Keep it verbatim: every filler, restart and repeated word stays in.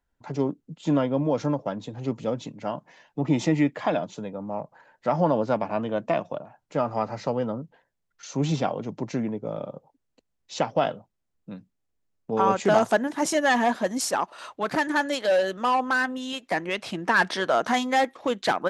他就进到一个陌生的环境，他就比较紧张。我可以先去看两次那个猫，然后呢，我再把它那个带回来，这样的话，它稍微能熟悉一下，我就不至于那个吓坏了。嗯，好的，反正它现在还很小，我看它那个猫妈咪感觉挺大只的，它应该会长得